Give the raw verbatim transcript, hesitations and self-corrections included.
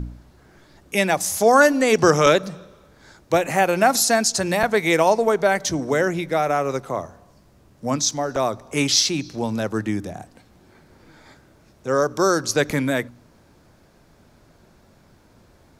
in a foreign neighborhood, but had enough sense to navigate all the way back to where he got out of the car. One smart dog. A sheep will never do that. There are birds that can... Uh,